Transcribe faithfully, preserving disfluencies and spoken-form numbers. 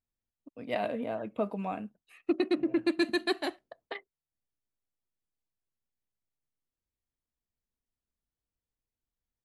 Yeah, yeah, like Pokemon.